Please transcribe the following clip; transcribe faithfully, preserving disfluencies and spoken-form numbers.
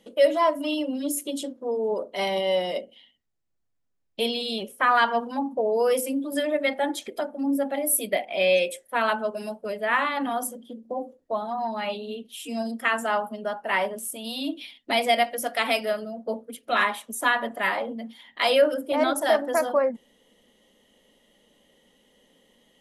Eu já vi uns que, tipo, é, ele falava alguma coisa, inclusive eu já vi até no TikTok como desaparecida. É, tipo, falava alguma coisa, ah, nossa, que corpão. Aí tinha um casal vindo atrás, assim, mas era a pessoa carregando um corpo de plástico, sabe, atrás, né? Aí eu fiquei, É, nossa, isso é a muita pessoa. coisa.